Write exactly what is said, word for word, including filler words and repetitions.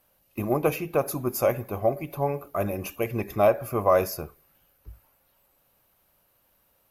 Im Unterschied dazu bezeichnete Honky Tonk eine entsprechende Kneipe für Weiße.